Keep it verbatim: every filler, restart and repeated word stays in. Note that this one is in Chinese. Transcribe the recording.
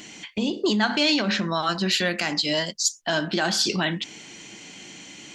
诶，你那边有什么就是感觉呃比较喜欢